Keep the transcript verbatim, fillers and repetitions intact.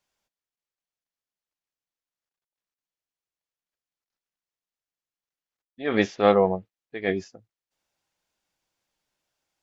Io ho visto la Roma, te che hai visto?